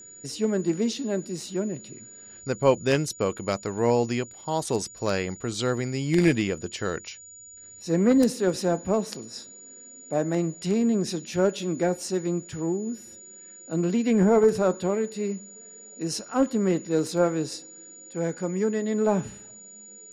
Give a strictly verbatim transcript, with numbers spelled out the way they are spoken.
This human division and disunity. The Pope then spoke about the role the apostles play in preserving the unity of the Church. The ministry of the apostles, by maintaining the Church in God-saving truth and leading her with authority, is ultimately a service to her communion in love.